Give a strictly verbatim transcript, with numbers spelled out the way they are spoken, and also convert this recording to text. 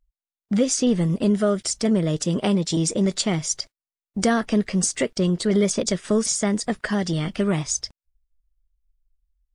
This even involved stimulating energies in the chest, dark and constricting, to elicit a false sense of cardiac arrest.